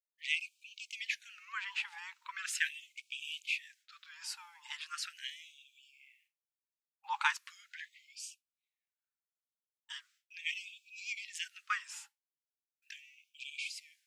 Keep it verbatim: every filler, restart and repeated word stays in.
É totalmente comum a gente ver comercial de pet, tudo isso em rede nacional, em locais públicos. E não é legalizado no país. Então, eu acho isso